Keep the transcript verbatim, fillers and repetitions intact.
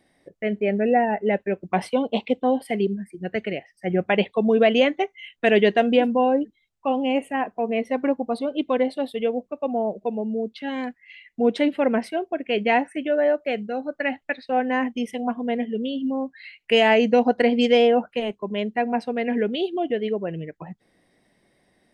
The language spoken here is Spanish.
Te entiendo la, la preocupación, es que todos salimos así, no te creas. O sea, yo parezco muy valiente, pero yo también voy con esa, con esa preocupación y por eso eso, yo busco como, como mucha, mucha información, porque ya si yo veo que dos o tres personas dicen más o menos lo mismo, que hay dos o tres videos que comentan más o menos lo mismo, yo digo, bueno, mire, pues